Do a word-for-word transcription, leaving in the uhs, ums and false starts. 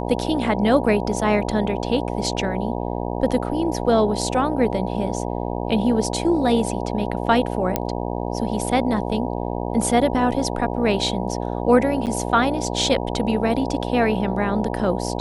The king had no great desire to undertake this journey, but the queen's will was stronger than his, and he was too lazy to make a fight for it. So he said nothing, and set about his preparations, ordering his finest ship to be ready to carry him round the coast.